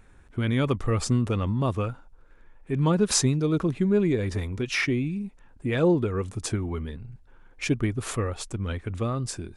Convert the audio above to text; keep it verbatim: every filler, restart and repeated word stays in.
To any other person than a mother, it might have seemed a little humiliating that she, the elder of the two women, should be the first to make advances.